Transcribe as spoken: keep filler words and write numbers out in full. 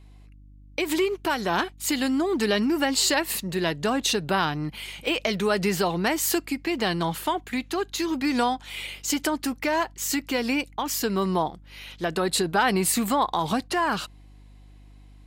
Evelyn Palla, c'est le nom de la nouvelle chef de la Deutsche Bahn et elle doit désormais s'occuper d'un enfant plutôt turbulent. C'est en tout cas ce qu'elle est en ce moment. La Deutsche Bahn est souvent en retard.